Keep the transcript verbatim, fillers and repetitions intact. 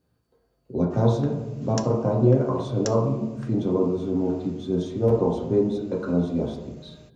La casa va pertànyer al cenobi fins a la desamortització dels béns eclesiàstics.